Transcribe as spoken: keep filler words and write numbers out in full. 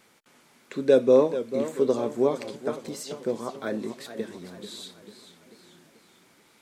Tout d'abord, il faudra voir qui participera à l'expérience.